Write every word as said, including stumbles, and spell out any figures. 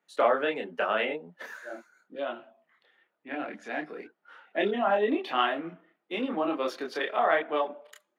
starving and dying. Yeah, yeah, yeah, exactly. And, you know, at any time, any one of us could say, all right, well,